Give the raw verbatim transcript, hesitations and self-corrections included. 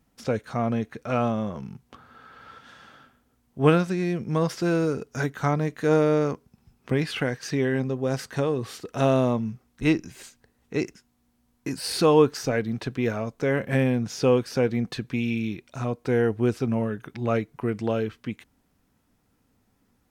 It's iconic. Um, one of the most uh, iconic uh, racetracks here in the West Coast. Um, it's it it's so exciting to be out there, and so exciting to be out there with an org like Grid Life, because